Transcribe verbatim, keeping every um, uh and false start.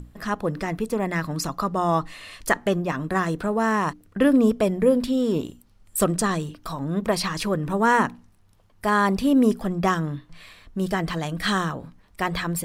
นะคะผลการพิจารณาของสคบจะเป็นอย่างไรเพราะว่าเรื่องนี้เป็นเรื่องที่สนใจของประชาชนเพราะว่าการที่มีคนดังมีการแถลงข่าวการทำ